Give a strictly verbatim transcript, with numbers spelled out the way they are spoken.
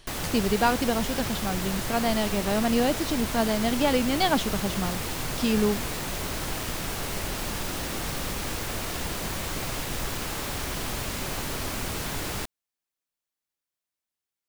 ודיברתי ברשות החשמל במשרד האנרגיה, והיום אני יועצת של משרד האנרגיה לענייני רשות החשמל. כאילו...